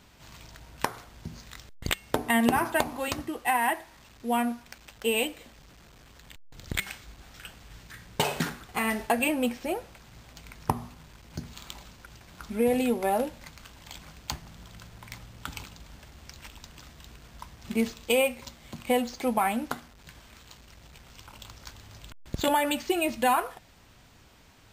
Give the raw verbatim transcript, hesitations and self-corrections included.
And last I'm going to add one egg and again mixing really well. This egg helps to bind. So my mixing is done.